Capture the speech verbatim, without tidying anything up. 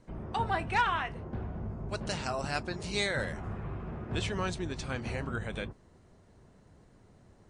Oh my god! What the hell happened here? This reminds me of the time Hamburger had that